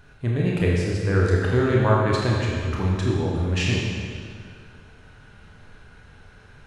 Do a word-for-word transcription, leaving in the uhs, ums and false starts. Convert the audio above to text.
In many cases, there is a clearly marked distinction between tool and machine.